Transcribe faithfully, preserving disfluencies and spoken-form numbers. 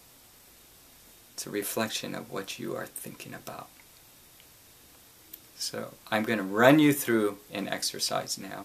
It's a reflection of what you are thinking about. So I'm going to run you through an exercise now.